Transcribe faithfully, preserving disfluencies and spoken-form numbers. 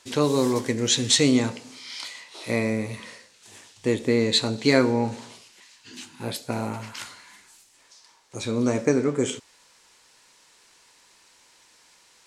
Todo lo que nos enseña eh, desde Santiago hasta la segunda de Pedro, que es